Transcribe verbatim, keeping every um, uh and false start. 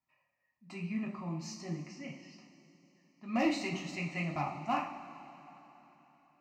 Do unicorns still exist? The most interesting thing about that